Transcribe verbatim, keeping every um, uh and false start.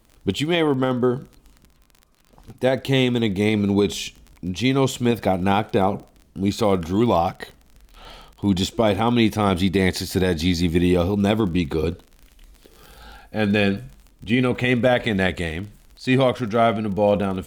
But you may remember that came in a game in which Geno Smith got knocked out. We saw Drew Lock, who despite how many times he dances to that Jeezy video, he'll never be good. And then Geno came back in that game. Seahawks were driving the ball down the